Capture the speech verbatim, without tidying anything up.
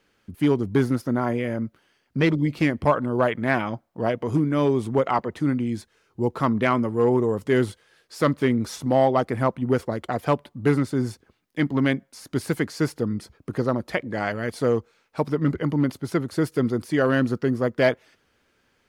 field of business than I am. Maybe we can't partner right now, right? But who knows what opportunities will come down the road, or if there's something small I can help you with. Like I've helped businesses implement specific systems because I'm a tech guy, right? So help them implement specific systems and C R Ms and things like that.